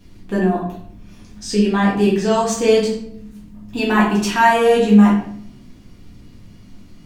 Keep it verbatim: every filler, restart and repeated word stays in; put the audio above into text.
than up. So you might be exhausted, you might be tired, you might